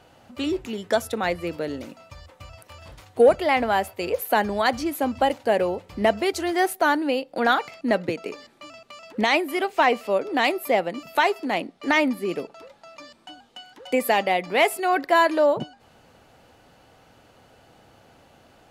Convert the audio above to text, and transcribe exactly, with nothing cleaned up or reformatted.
Completely ਕਸਟਮਾਈਜ਼ੇਬਲ ਨੇ। ਕੋਟ ਲੈਣ ਵਾਸਤੇ ਸਾਨੂੰ ਅੱਜ ਹੀ ਸੰਪਰਕ ਕਰੋ ਨੱਬੇ ਚੁਰੰਜਾ ਸਤਾਨਵੇਂ ਉਣਾਹਠ ਨੱਬੇ ਤੇ nine zero five four nine seven five nine nine zero ਤੇ ਸਾਡਾ ਐਡਰੈਸ ਨੋਟ ਕਰ ਲਓ।